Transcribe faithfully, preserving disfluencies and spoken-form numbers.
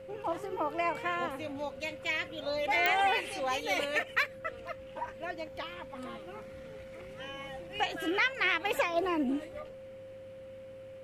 หกสิบหกแล้วค่ะหกสิบหกยังจ้าบอยู่เลยนะสวยอยู่เลยแล้วยังจ้าบไปน้ำหนาไปใส่นั่น